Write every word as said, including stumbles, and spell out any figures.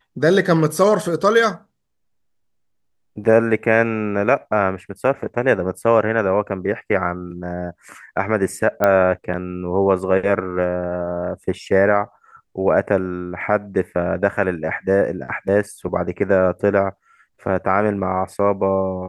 ده اللي كان متصور في ايطاليا. ده اللي كان، لا مش متصور في ايطاليا، ده متصور هنا. ده هو كان بيحكي عن آه، احمد السقا كان وهو صغير آه، في الشارع وقتل حد، فدخل الأحداث الأحداث وبعد كده طلع فتعامل مع عصابة